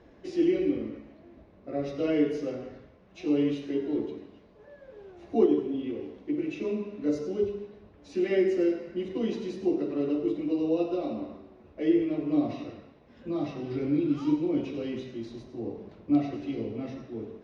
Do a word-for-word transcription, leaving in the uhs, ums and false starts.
Вселенную рождается человеческая плоть, входит в нее. И причем Господь вселяется не в то естество, которое, допустим, было у Адама, а именно в наше, наше уже ныне земное человеческое естество, наше тело, нашу плоть.